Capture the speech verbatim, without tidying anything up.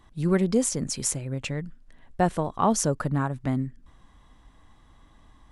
You were at a distance, you say, Richard. Bethel also could not have been